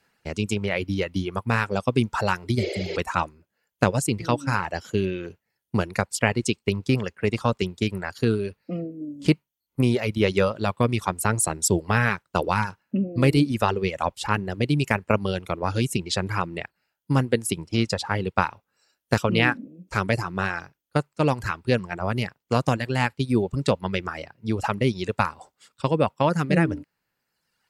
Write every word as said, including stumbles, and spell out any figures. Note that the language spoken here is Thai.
เนี่ยจริงๆมีไอเดียดีมากๆแล้วก็มีพลังที่อยากจะลงไปทำแต่ว่าสิ่งที่เขาขาดอะคือเหมือนกับ strategic thinking หรือ critical thinking นะคือคิดมีไอเดียเยอะแล้วก็มีความสร้างสรรค์สูงมากแต่ว่าไม่ได้ evaluate option นะไม่ได้มีการประเมินก่อนว่าเฮ้ยสิ่งที่ฉันทำเนี่ยมันเป็นสิ่งที่จะใช่หรือเปล่าแต่คราวเนี้ยถามไปถามมาก็ก็ลองถามเพื่อนเหมือนกันนะว่าเนี่ยแล้วตอนแรกๆที่ยูเพิ่งจบมาใหม่ๆอ่ะยูทำได้อย่างนี้หรือเปล่าเขาก็บอกเขาก็ทำไม่ได้เหมือน